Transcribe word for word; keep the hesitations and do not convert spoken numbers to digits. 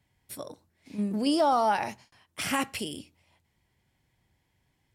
Mm. We are happy